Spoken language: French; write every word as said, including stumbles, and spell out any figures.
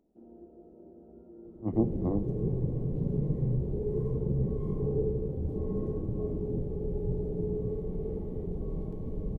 Mmh mh. Mmh.